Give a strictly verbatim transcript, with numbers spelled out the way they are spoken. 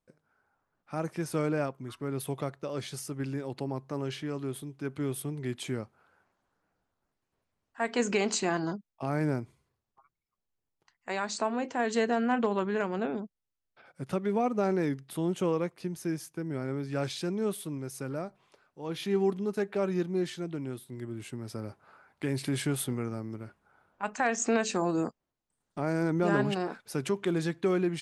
Herkes öyle yapmış. Böyle sokakta aşısı bildiğin otomattan aşıyı alıyorsun, yapıyorsun, geçiyor. Herkes genç yani. Aynen. Ya yaşlanmayı tercih edenler de olabilir ama değil mi? E tabii var da hani sonuç olarak kimse istemiyor. Hani biz yaşlanıyorsun mesela. O aşıyı vurduğunda tekrar yirmi yaşına dönüyorsun gibi düşün mesela. Gençleşiyorsun birdenbire. Ha tersine şey oluyor. Aynen bir anda hoş. Yani Mesela çok gelecekte öyle bir